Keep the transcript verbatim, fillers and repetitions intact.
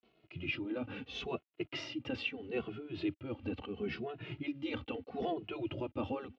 qu'il jouait là, soit excitation nerveuse et peur d'être rejoint, ils dirent en courant deux ou trois paroles